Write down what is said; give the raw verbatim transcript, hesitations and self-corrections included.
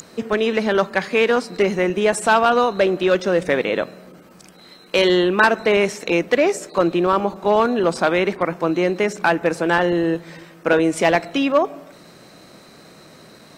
disponibles en los cajeros desde el día sábado veintiocho de febrero. El martes eh, tres continuamos con los saberes correspondientes al personal provincial activo.